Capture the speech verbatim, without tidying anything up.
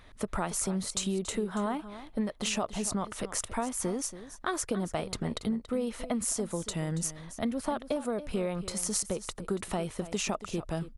the price seems to you too high, and that the shop has not fixed prices, ask an abatement in brief and civil terms, and without ever appearing to suspect the good faith of the shopkeeper.